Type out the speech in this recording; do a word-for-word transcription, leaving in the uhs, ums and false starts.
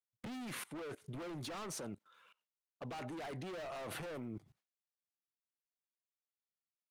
beef with Dwayne Johnson about the idea of him